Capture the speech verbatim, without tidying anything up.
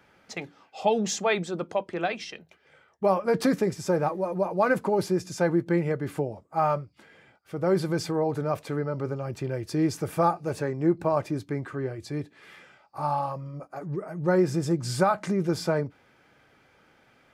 whole swathes of the population? Well, there are two things to say that. One, of course, is to say we've been here before. Um, for those of us who are old enough to remember the nineteen eighties, the fact that a new party has been created um, raises exactly the same